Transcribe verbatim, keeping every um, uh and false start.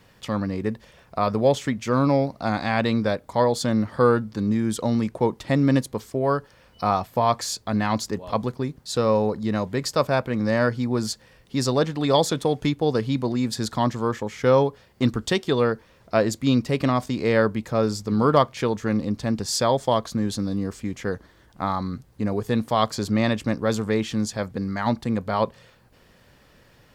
terminated. Uh, the Wall Street Journal uh, adding that Carlson heard the news only, quote, ten minutes before uh, Fox announced it wow. publicly. So, you know, big stuff happening there. He was he's allegedly also told people that he believes his controversial show in particular uh, is being taken off the air because the Murdoch children intend to sell Fox News in the near future. Um, you know, within Fox's management, reservations have been mounting about